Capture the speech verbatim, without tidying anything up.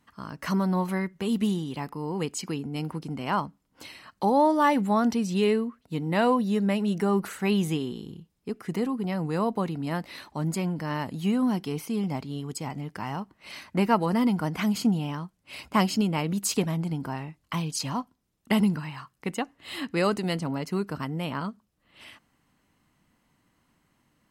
어, Come on over, baby라고 외치고 있는 곡인데요. All I want is you. You know you make me go crazy. 이거 그대로 그냥 외워버리면 언젠가 유용하게 쓰일 날이 오지 않을까요? 내가 원하는 건 당신이에요. 당신이 날 미치게 만드는 걸 알죠? 라는 거예요. 그죠? 외워두면 정말 좋을 것 같네요.